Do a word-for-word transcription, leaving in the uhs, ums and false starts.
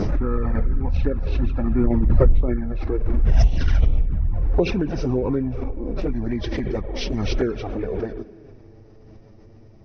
uh, what service is going to be on the training this week. Well, it's going to be difficult. I mean, clearly we need to keep the you know, spirits up a little bit.